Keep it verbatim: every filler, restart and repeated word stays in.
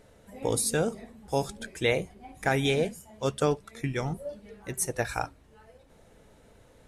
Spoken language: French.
Bosseur, porte-clés, cahiers, autocollants, et cetera.